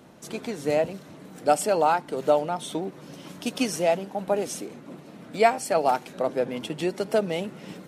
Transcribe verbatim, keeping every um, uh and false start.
que quiserem, da CELAC ou da Unasul, que quiserem comparecer. E a CELAC, propriamente dita, também